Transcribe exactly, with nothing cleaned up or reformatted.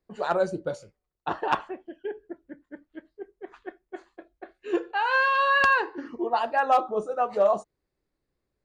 to arrest the person. Una get luck, go set up your house.